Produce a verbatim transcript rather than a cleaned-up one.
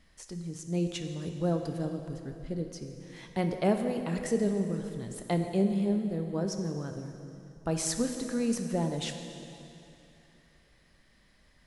In his nature might well develop with rapidity, and every accidental roughness, and in him there was no other, by swift degrees vanish